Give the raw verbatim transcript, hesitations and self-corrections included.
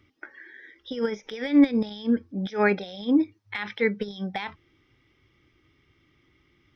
He was given the name Jourdain after being baptized